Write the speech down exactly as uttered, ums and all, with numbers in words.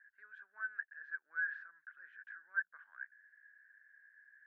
He was a one, as it were, some pleasure to ride behind.